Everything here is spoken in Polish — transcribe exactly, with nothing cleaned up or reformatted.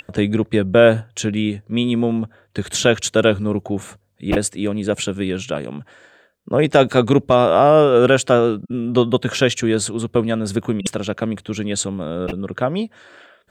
tej grupie B, czyli minimum tych trzech, czterech nurków jest i oni zawsze wyjeżdżają. No i taka grupa, a reszta do, do tych sześciu jest uzupełniane zwykłymi strażakami, którzy nie są nurkami.